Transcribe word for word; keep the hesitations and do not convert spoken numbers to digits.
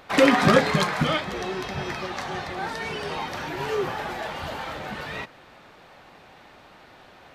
They took the cut.